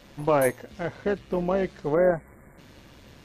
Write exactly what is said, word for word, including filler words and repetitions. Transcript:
bike. I had to make the